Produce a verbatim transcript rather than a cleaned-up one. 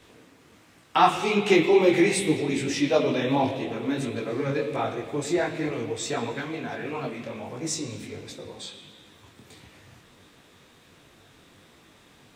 affinché come Cristo fu risuscitato dai morti per mezzo della gloria del Padre, così anche noi possiamo camminare in una vita nuova. Che significa questa cosa?